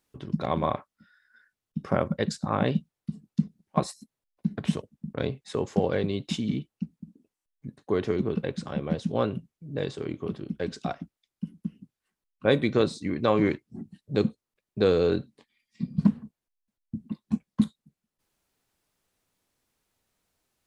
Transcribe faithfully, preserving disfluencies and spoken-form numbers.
to gamma prime xi plus epsilon, right? So for any t greater or equal to xi minus one, less or equal to xi, right? Because you now you the the